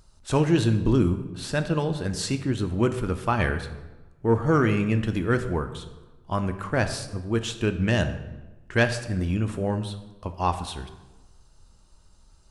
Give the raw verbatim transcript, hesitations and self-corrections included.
Soldiers in blue, sentinels and seekers of wood for the fires, were hurrying into the earthworks, on the crests of which stood men, dressed in the uniforms of officers.